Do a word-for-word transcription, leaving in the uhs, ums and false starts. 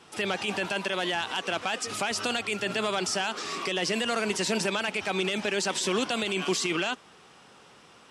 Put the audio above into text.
Estem aquí intentant treballar atrapats. Fa estona que intentem avançar, que la gent de l'organització ens demana que caminem, però és absolutament impossible.